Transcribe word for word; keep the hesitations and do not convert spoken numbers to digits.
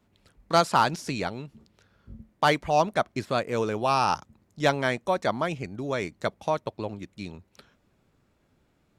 ประสานเสียงไปพร้อมกับอิสราเอลเลยว่ายังไงก็จะไม่เห็นด้วยกับข้อตกลงหยุดยิง